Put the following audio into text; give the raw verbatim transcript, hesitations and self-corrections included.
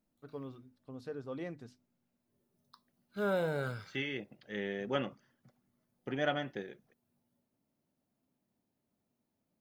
con los, con los seres dolientes. Ah, sí, eh, bueno, primeramente,